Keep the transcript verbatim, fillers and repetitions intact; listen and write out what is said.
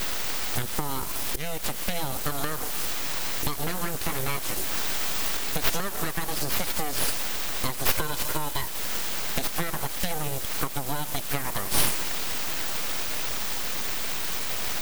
and for you to feel a love that no one can imagine. It's love, my brothers and sisters, as the Scottish call it, is part of a feeling of the worldly paradise.